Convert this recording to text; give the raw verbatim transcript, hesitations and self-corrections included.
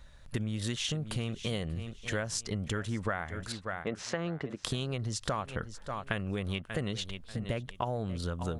The musician came in, dressed in dirty rags, and sang to the king and his daughter, and when he had finished, he begged alms of them.